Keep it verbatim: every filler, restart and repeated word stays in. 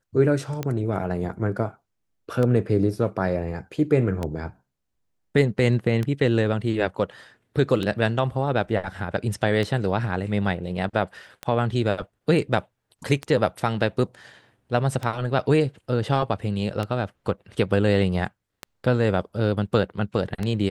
เฮ้ยเราชอบวันนี้ว่ะอะไรเงี้ยมันก็เพิ่มในเพลย์ลิสต์เราไปอะไรเงี้ยพี่เป็นเหมือนผมไหมครับเป็นเป็นเป็นพี่เป็นเลยบางทีแบบกดเพื่อกดแรนดอมเพราะว่าแบบอยากหาแบบอินสปิเรชันหรือว่าหาอะไรใหม่ๆอะไรเงี้ยแบบพอบางทีแบบเอ้ยแบบคลิกเจอแบบฟังไปปุ๊บแล้วมันสักพักนึกว่าเอ้ยเออชอบแบบเพลงนี้แล้วก็แบบกดเก็บไว้เลยอะไรเงี้ยก็เลยแบบเออมันเปิดมันเปิดอันนี้ดี